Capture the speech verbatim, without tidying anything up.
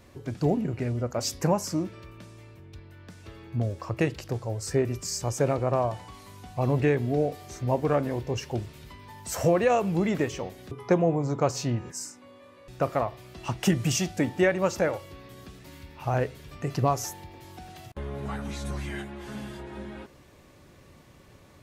ってどういうゲームだか知ってます？もう駆け引きとかを成立させながらあのゲームをスマブラに落とし込む。そりゃ無理でしょ。とっても難しいです。だからはっきりビシッと言ってやりましたよ。はい、できます。